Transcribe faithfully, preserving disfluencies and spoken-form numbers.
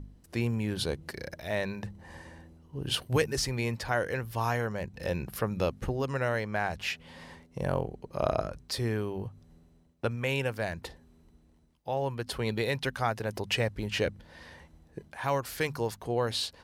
theme music and just witnessing the entire environment, and from the preliminary match, you know, uh, to the main event, all in between, the Intercontinental Championship. Howard Finkel, of course,